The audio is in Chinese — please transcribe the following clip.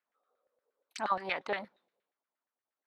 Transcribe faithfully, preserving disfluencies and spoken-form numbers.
哦，也对。